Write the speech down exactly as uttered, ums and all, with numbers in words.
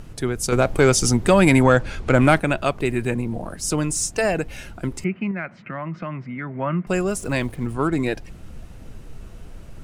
to it, so that playlist isn't going anywhere, but I'm not going to update it anymore. So instead, I'm taking that Strong Songs Year One playlist and I am converting it